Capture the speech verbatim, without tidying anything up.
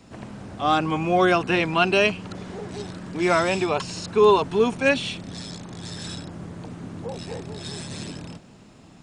On Memorial Day Monday, we are into a school of bluefish.